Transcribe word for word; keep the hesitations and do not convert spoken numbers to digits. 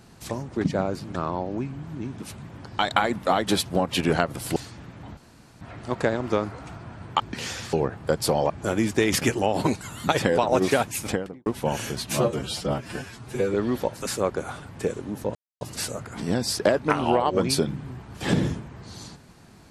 Funk Rich Eyes. No, we need the. I, I I just want you to have the floor. Okay, I'm done. Floor. That's all. Now these days get long. I tear apologize. The roof, tear the roof off this mother sucker. Tear the roof off the sucker. Tear the roof off the sucker. Yes, Edmund Ow, Robinson.